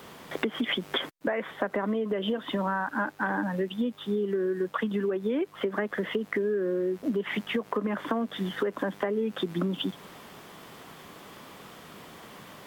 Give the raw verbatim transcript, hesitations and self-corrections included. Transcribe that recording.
spécifique. Bah, ça permet d'agir sur un, un, un levier qui est le, le prix du loyer. C'est vrai que le fait que euh, des futurs commerçants qui souhaitent s'installer, qui bénéficient